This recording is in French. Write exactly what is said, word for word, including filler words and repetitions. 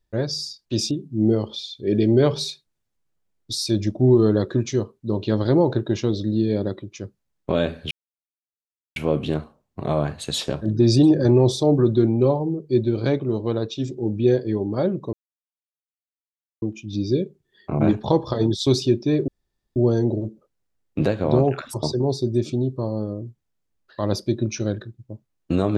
S, ici, mœurs. Et les mœurs, c'est du coup euh, la culture. Donc il y a vraiment quelque chose lié à la culture. Ouais, je je vois bien. Ah ouais, c'est sûr. Elle désigne un ensemble de normes et de règles relatives au bien et au mal, comme comme tu disais, mais Ouais, propres à une société ou à un groupe. d'accord, Donc intéressant. forcément, c'est défini par, euh, par l'aspect culturel quelque part. Non,